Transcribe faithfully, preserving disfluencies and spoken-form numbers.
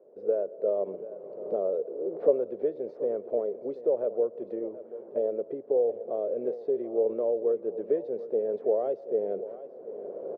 that um, uh, from the division standpoint, we still have work to do, and the people uh, in this city will know where the division stands, where I stand.